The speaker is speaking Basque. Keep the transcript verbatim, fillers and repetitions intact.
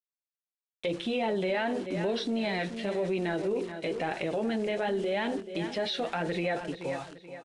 Ekialdean Bosnia-Hertzegovina du eta hego-mendebaldean itsaso Adriatikoa.